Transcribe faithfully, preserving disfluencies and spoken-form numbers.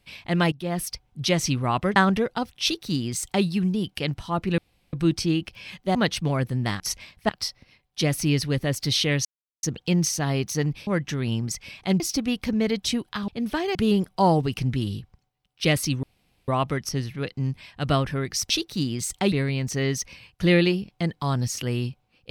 And my guest, Jesse Roberts, founder of Cheekies, a unique and popular boutique that much more than that. In fact, Jesse is with us to share some insights and our dreams, and to be committed to our invited being all we can be. Jesse Roberts has written about her Cheekies experiences clearly and honestly.